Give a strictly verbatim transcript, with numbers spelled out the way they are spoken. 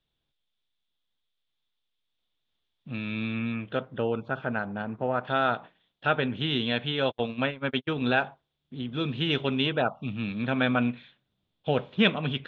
อืมก็โดนซะขนาดนั้นเพราะว่าถ้าถ้าเป็นพี่ไงพี่ก็คงไม่ไม่ไปยุ่งแล้วอีรุ่นพี่คนนี้แบบอือหือทำไมมันโหดเหี้ยมอำมหิต